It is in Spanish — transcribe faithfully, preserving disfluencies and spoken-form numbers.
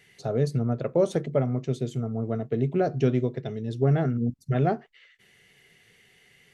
¿sabes? No me atrapó. Sé que para muchos es una muy buena película. Yo digo que también es buena, no es mala.